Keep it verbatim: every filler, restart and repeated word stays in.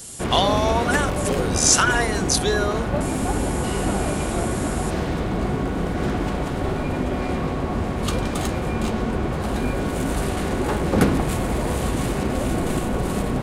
All out for Scienceville.